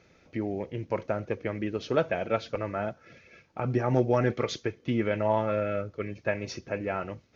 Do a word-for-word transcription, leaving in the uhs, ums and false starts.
più importante e più ambito sulla terra, secondo me abbiamo buone prospettive, no, eh, con il tennis italiano.